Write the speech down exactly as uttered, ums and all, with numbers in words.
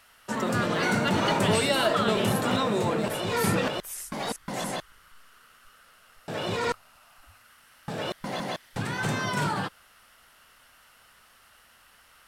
Poi non tu lavori.